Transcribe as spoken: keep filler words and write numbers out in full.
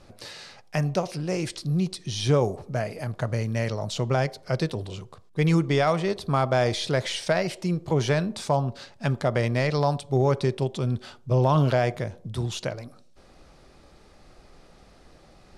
En dat leeft niet zo bij M K B Nederland, zo blijkt uit dit onderzoek. Ik weet niet hoe het bij jou zit, maar bij slechts vijftien procent van M K B Nederland behoort dit tot een belangrijke doelstelling.